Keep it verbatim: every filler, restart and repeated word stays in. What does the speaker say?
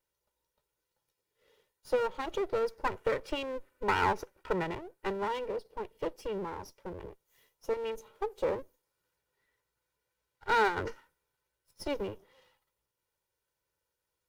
So Hydra goes zero point one three miles per minute, and Ryan goes zero point one five miles per minute. So it means Hunter, um, excuse me,